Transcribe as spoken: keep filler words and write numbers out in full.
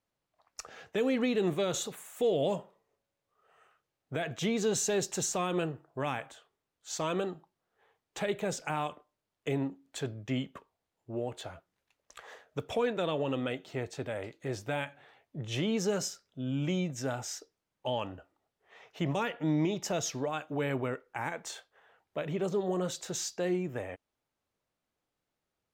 Then we read in verse four that Jesus says to Simon, right, Simon, take us out into deep water. The point that I want to make here today is that Jesus leads us on. He might meet us right where we're at, but he doesn't want us to stay there.